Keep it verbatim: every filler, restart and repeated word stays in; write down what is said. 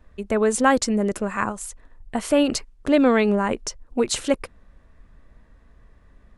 There was light in the little house, a faint, glimmering light, which flickered